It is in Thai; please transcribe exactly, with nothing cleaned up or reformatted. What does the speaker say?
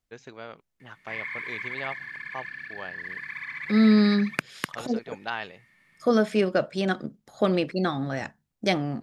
รู้สึกว่าแบบอยากไปกับคนอื่นที่ไม่ใช่ว่าครอบครัวอย่างนี้อืมความรู้สึกที่ผมได้เลยคนละฟีลกับพี่น้องคนมีพี่น้องเลยอะอย่าง